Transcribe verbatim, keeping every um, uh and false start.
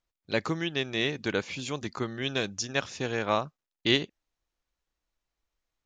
La commune est née de la fusion des communes d'Innerferrera et